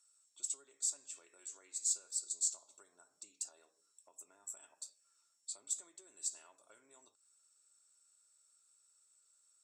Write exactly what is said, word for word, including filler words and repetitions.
just to really accentuate those raised surfaces and start to bring that detail of the mouth out. So I'm just going to be doing this now, but only on the